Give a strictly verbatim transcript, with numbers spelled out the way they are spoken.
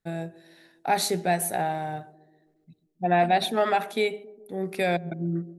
Euh, ah, je sais pas, ça, ça m'a vachement marqué. Donc, euh,